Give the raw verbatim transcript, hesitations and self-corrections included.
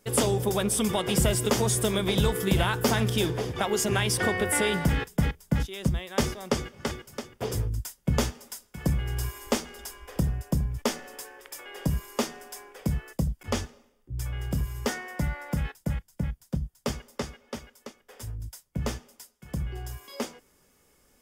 It's over when somebody says the customary lovely that. Thank you, that was a nice cup of tea. Cheers mate, nice one.